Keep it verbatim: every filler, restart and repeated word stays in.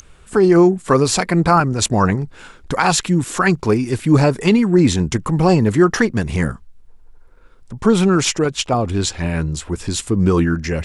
for you, for the second time this morning, to ask you frankly if you have any reason to complain of your treatment here." The prisoner stretched out his hands with his familiar gesture.